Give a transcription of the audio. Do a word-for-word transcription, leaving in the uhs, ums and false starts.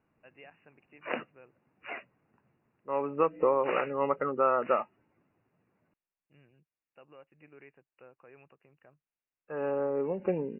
دي احسن بكتير بالنسبه لك. اه بالظبط اه يعني هو مكانه ده ده امم طب لو هتدي له ريت تقيمه تقييم كام؟ آه ممكن